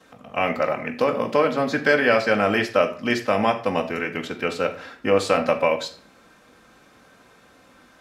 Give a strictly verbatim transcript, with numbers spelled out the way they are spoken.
ankarammin. Toinen on sitten eri asia nämä lista, listaamattomat yritykset, joissa joissain tapauksissa